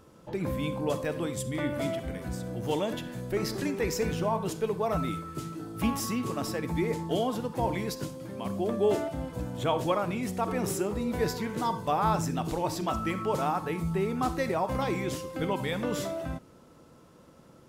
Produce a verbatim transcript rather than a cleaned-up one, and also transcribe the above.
Tem vínculo até dois mil e vinte e três. O volante fez trinta e seis jogos pelo Guarani, vinte e cinco na Série B, onze no Paulista, marcou um gol. Já o Guarani está pensando em investir na base na próxima temporada e tem material para isso, pelo menos